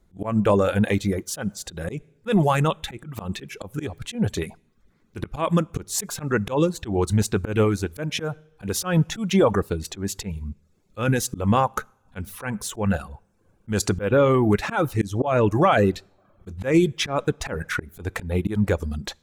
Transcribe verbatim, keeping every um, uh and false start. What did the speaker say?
one dollar and eighty-eight cents today, then why not take advantage of the opportunity? The department put six hundred dollars towards Mister Bedeau's adventure and assigned two geographers to his team, Ernest Lamarck and Frank Swanell. Mister Bedeau would have his wild ride, but they'd chart the territory for the Canadian government.